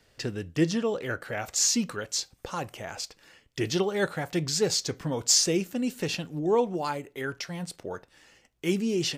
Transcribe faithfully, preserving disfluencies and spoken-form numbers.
to the Digital Aircraft Secrets podcast. Digital Aircraft exists to promote safe and efficient worldwide air transport, aviation